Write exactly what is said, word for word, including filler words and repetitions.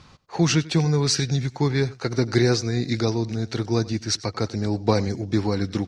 Хуже темного средневековья, когда грязные и голодные троглодиты с покатыми лбами убивали друг